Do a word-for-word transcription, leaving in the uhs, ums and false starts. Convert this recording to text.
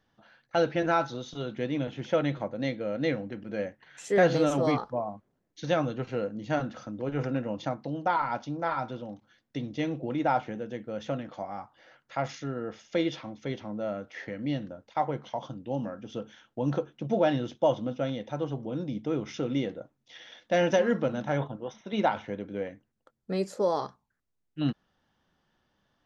它的偏差值是决定了去校内考的那个内容，对不对？是没但是呢，我跟你错。说啊，是这样的，就是你像很多就是那种像东大、京大这种顶尖国立大学的这个校内考啊，它是非常非常的全面的，它会考很多门儿，就是文科，就不管你是报什么专业，它都是文理都有涉猎的。但是在日本呢，它有很多私立大学，对不对？没错。